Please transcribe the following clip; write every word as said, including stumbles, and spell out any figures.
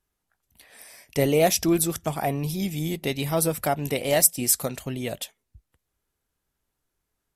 Der Lehrstuhl sucht noch einen Hiwi, der die Hausaufgaben der Erstis kontrolliert.